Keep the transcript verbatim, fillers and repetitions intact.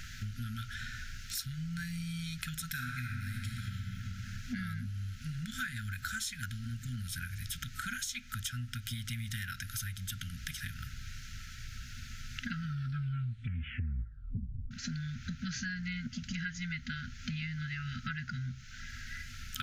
まあまあそんなに共通点だけではないけど、うん、もはや俺歌詞がどうのこうのじゃなくてちょっとクラシックちゃんと聴いてみたいなとか最近ちょっと思ってきたよな。ああでもそのここ数年聴き始めたっていうのではあるかも。